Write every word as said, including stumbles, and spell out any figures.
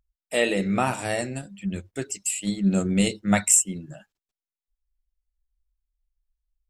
Elle est marraine d'une petite fille nommée Maxine.